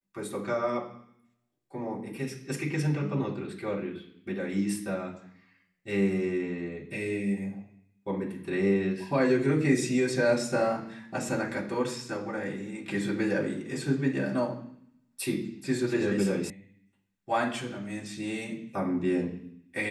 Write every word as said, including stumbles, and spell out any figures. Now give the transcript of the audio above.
Pues toca como, es que, es es que ¿qué es central para nosotros? ¿Qué barrios? Bellavista, eh, Eh, Juan veintitrés. Joder, yo creo que sí, o sea, hasta, hasta la catorce está por ahí, que eso es Bellaví, eso es Bella, no, Sí, sí, eso es sí, eso es Bellavista. Bellavista. Juancho también, sí. También.